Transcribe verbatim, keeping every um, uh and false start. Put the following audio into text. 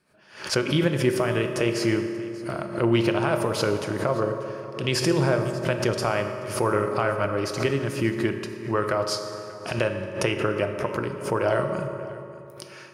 So even if you find that it takes you uh, a week and a half or so to recover, then you still have plenty of time before the Ironman race to get in a few good workouts and then taper again properly for the Ironman.